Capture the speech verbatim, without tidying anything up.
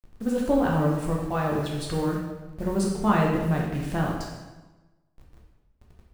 It was a full hour before quiet was restored, but it was a quiet that might be felt.